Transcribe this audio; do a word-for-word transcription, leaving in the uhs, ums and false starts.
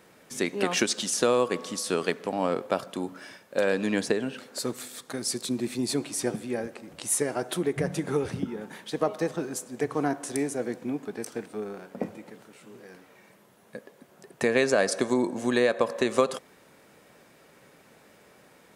C'est quelque chose qui sort et qui se répand euh, partout. Euh, Nuno Santos. Sauf que c'est une définition qui, à, qui sert à toutes les catégories. Je ne sais pas, peut-être, dès qu'on a Thérèse avec nous, peut-être elle veut aider quelque chose. Elle... Teresa, est-ce que vous voulez apporter votre...